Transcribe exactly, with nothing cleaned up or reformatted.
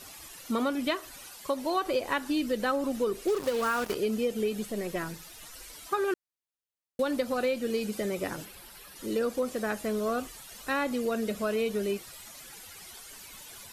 Mamadou Dia ko goto e ardiɓe dawrugol ɓurɓe wawde e nder leydi Sénégal holon wonde horejo leydi Sénégal Léopold Sédar Senghor aadi wonde horejo leydi